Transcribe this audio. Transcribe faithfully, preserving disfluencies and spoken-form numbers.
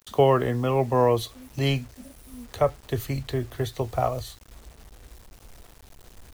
scored in Middlesbrough's League Cup defeat to Crystal Palace.